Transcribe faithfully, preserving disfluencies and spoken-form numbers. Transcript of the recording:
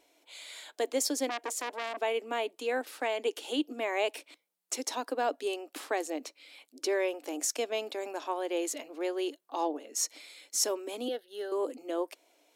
But this was an episode where I invited my dear friend Kate Merrick to talk about being present during Thanksgiving, during the holidays, and really always. So many of you know